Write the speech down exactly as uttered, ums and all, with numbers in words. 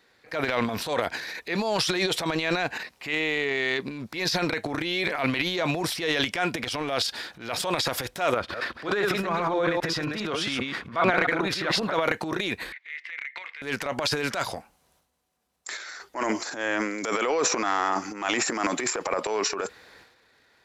de la Almanzora. Hemos leído esta mañana que piensan recurrir a Almería, Murcia y Alicante, que son las, las zonas afectadas. ¿Puede decirnos algo en este sentido? Si van a recurrir, si la Junta va a recurrir este recorte del trasvase del Tajo. Bueno, eh, desde luego es una malísima noticia para todo el sureste.